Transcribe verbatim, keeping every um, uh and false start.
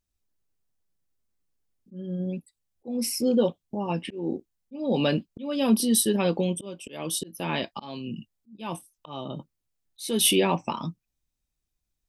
嗯，公司的话就因为我们因为药剂师他的工作主要是在嗯药呃社区药房，